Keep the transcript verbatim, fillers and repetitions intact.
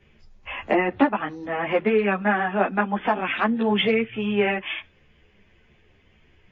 طبعا هذا ما ما مصرح عنه، جاء في